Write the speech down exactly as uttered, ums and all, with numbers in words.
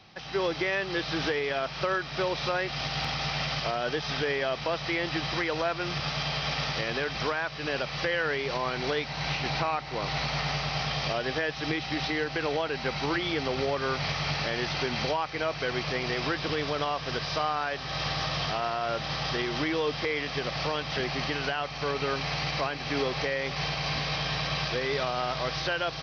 Nashville again. This is a uh, third fill site. Uh, this is a uh, Busty Engine three eleven, and they're drafting at a ferry on Lake Chautauqua. Uh, they've had some issues here. Been a lot of debris in the water, and it's been blocking up everything. They originally went off of the side. Uh, they relocated to the front so they could get it out further, trying to do okay. They uh, are set up